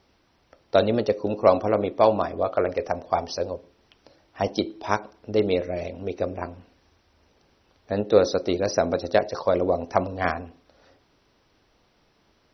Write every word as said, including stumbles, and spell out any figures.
ตอนนี้มันจะคุ้มครองเพราะเรามีเป้าหมายว่ากำลังจะทำความสงบให้จิตพักได้มีแรงมีกำลังนั้นตัวสติและสัมปชัญญะจะคอยระวังทำงาน